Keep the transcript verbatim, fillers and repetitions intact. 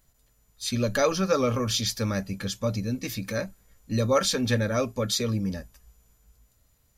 Si la causa de l'error sistemàtic es pot identificar, llavors en general pot ser eliminat.